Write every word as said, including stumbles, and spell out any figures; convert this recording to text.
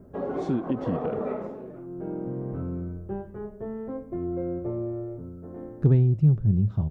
是一体的。各位听众朋友您好，